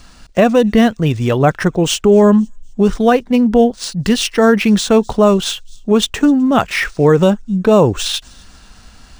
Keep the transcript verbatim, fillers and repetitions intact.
Evidently the electrical storm, with lightning bolts discharging so close, was too much for the ghost.